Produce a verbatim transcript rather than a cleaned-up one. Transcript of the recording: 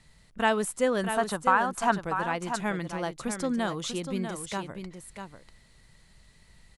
But I was still in such a vile temper that I determined to let Crystal know she had been discovered.